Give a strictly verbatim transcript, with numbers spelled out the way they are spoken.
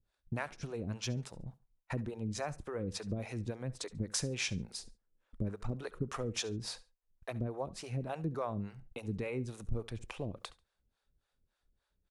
naturally ungentle, had been exasperated by his domestic vexations, by the public reproaches, and by what he had undergone in the days of the Popish plot.